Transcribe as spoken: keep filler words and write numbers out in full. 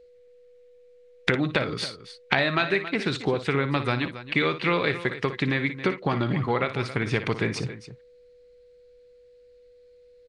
Pregunta dos. Además de que su squad absorbe más daño, ¿qué otro efecto obtiene Víctor cuando mejora transferencia de potencia?